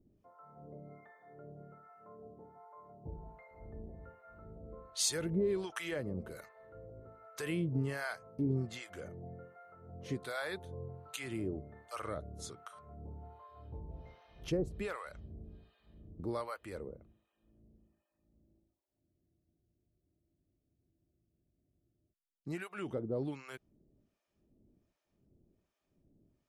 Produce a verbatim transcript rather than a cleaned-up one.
Сергей Лукьяненко. «Три дня индиго». Читает Кирилл Радцик. Часть первая. Глава первая. Не люблю, когда лунные...